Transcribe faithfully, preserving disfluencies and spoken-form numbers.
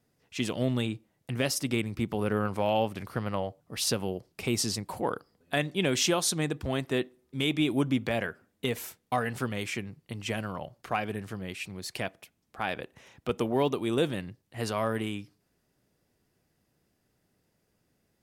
She's only investigating people that are involved in criminal or civil cases in court. And, you know, she also made the point that maybe it would be better if our information in general, private information, was kept private. But the world that we live in has already